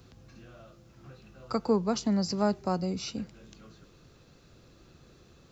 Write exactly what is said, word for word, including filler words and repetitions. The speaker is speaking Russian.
какую башню называют падающей